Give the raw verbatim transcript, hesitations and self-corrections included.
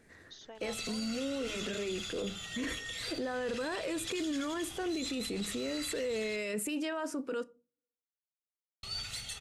Suena Es muy rico. La verdad es que no es tan difícil. Sí es, eh, sí lleva su pro